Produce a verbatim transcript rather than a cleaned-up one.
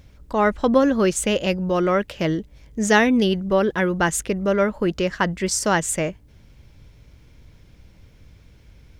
Korfball হৈছে এক বলৰ খেল যাৰ নেটবল আৰু বাস্কেটবলৰ সৈতে সাদৃশ্য আছে।